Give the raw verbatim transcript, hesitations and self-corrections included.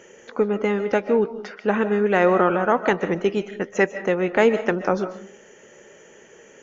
kui me teeme midagi uut, läheme üle eurole, rakendame digiretsepte või käivitame tasu